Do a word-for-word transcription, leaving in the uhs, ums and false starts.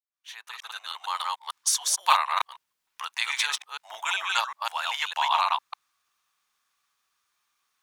ക്ഷേത്രത്തിന്റെ നിർമ്മാണം സൂപ്പറാണ്, പ്രത്യേകിച്ച് മുകളിലുള്ള വലിയ പാറ.